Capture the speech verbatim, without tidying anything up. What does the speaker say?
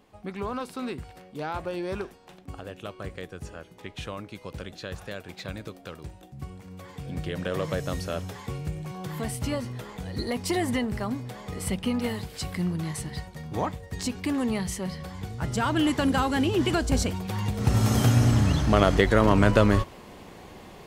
మీకు లోన్ వస్తుంది యాభై వేలు. అది ఎట్లా పైకి అవుతుంది సార్? రిక్షాకి కొత్త రిక్షా ఇస్తే ఆ రిక్షాని తొక్కుతాడు. ఇంకేం డెవలప్ అవుతాం sir? First year lecturers didn't come, second year chicken గున్యా sir. What? Chicken గున్యా sir. ఆ జాబులు నీతో కావు కానీ ఇంటికి వచ్చేసాయి. మన దగ్గర అమ్మేద్దామే.